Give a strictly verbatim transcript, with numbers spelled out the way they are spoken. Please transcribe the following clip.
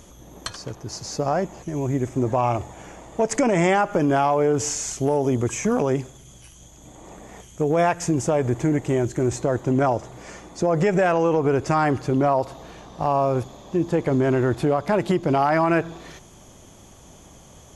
Set this aside, and we'll heat it from the bottom. What's going to happen now is, slowly but surely, the wax inside the tuna can is going to start to melt. So I'll give that a little bit of time to melt. Uh, it'll take a minute or two. I'll kind of keep an eye on it.